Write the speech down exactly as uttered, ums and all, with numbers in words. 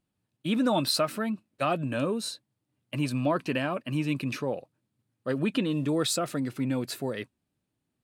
Even though I'm suffering, God knows, and he's marked it out, and he's in control. Right? We can endure suffering if we know it's for a